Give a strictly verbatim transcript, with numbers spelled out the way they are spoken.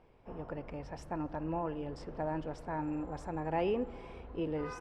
Jo crec que s'està notant molt i els ciutadans ho estan, ho estan agraint i les